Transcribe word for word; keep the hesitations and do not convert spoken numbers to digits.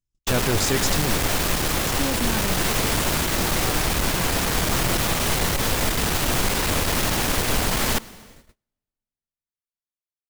Chapter sixteen. Skills module.